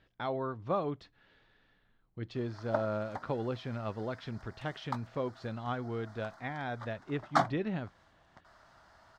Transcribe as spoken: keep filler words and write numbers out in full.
Our Vote, which is uh, a coalition of election protection folks, and I would uh, add that if you did have